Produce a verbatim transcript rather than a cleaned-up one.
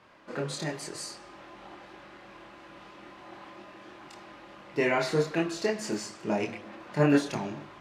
circumstances. There are circumstances like thunderstorm,